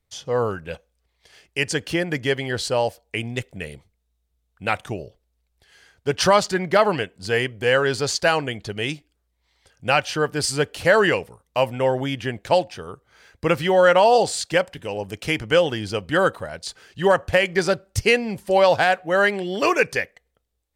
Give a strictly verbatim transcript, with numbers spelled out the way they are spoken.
absurd. It's akin to giving yourself a nickname. Not cool. The trust in government, Zabe, there is astounding to me. Not sure if this is a carryover of Norwegian culture, but if you are at all skeptical of the capabilities of bureaucrats, you are pegged as a tinfoil hat-wearing lunatic.